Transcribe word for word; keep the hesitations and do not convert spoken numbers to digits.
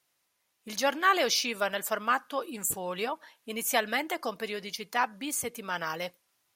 Il giornale usciva nel formato in folio, inizialmente con periodicità bisettimanale.